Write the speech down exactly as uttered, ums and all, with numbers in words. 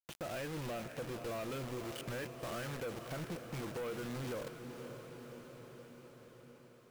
Die Eisenbahnkathedrale wurde schnell zu einem der bekanntesten Gebäude New Yorks.